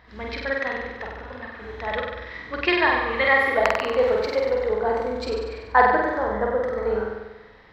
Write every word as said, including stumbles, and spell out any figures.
మంచి ఫలితాలను తప్పకుండా పొందుతారు. ముఖ్యంగా మీనరాశి వారికి రేపు వచ్చేటటువంటి ఉగాది నుంచి అద్భుతంగా ఉండబోతుందని